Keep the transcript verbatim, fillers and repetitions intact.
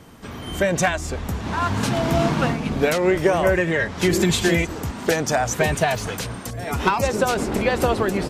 Fantastic. Absolutely. There we go. We heard it here. Houston Street. Fantastic. Fantastic. Hey, if, you guys tell us, if you guys tell us where Houston